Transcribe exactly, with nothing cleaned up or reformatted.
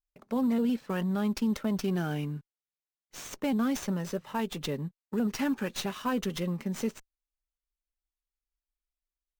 Bonhoeffer in nineteen twenty-nine. Spin isomers of hydrogen. Room temperature hydrogen consists